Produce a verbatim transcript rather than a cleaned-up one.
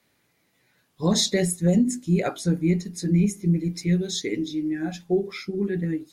Roschdestwenski absolvierte zunächst die Militärische Ingenieurhochschule der